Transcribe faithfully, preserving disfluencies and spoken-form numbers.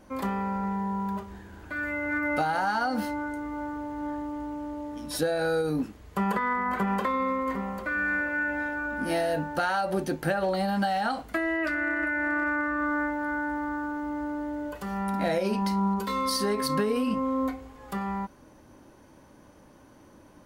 Five. So, yeah, five with the pedal in and out. Eight, six B.